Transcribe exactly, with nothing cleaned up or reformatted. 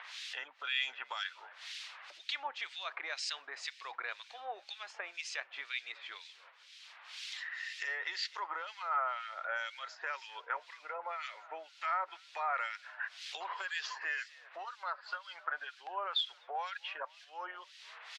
Empreende Bairro. O que motivou a criação desse programa? Como, como essa iniciativa iniciou? É, esse programa, é, Marcelo, é um programa voltado para oferecer formação empreendedora, suporte, apoio